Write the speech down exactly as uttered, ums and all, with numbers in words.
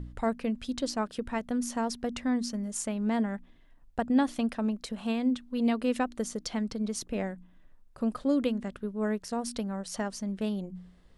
Parker and Peters occupied themselves by turns in the same manner, but nothing coming to hand, we now gave up this attempt in despair, concluding that we were exhausting ourselves in vain.